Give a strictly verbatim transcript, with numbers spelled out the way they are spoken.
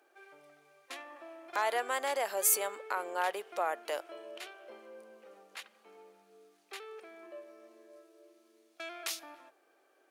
അരമന രഹസ്യം അങ്ങാടിപ്പാട്ട്.